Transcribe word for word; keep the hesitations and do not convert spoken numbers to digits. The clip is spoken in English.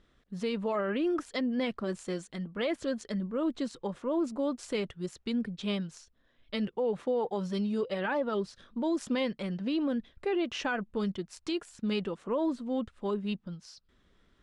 They wore rings and necklaces and bracelets and brooches of rose gold set with pink gems. And all four of the new arrivals, both men and women, carried sharp-pointed sticks made of rosewood for weapons.